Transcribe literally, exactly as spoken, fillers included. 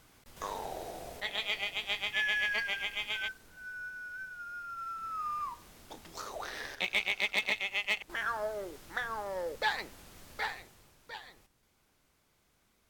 Meow, meow, bang, bang, bang.